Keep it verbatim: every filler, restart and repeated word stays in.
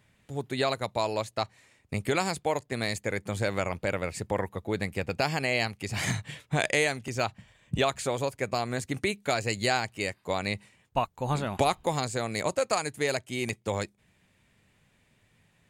puhuttu jalkapallosta, niin kyllähän sporttimeisterit on sen verran perversi porukka kuitenkin, että tähän E M-kisa, E M-kisa jaksoon sotketaan myöskin pikkaisen jääkiekkoa, niin pakkohan se on. Pakkohan se on, niin otetaan nyt vielä kiinni tuohon